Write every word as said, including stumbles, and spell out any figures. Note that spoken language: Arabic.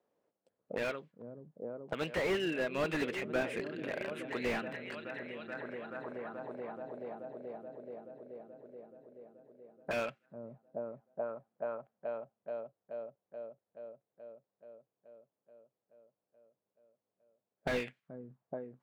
يا رب يا رب يا رب. طب انت ايه المواد اللي بتحبها في في الكليه عندك؟ اه اه اه اه اه اه اه اه اه اه اه اه اه ايوه ايوه ايوه